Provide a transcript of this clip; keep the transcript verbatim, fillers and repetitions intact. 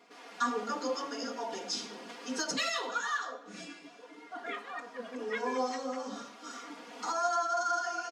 啊，我刚刚刚没有学白唱，伊做跳好。我爱